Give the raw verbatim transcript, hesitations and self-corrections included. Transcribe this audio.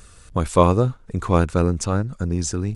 My father? Inquired Valentine uneasily.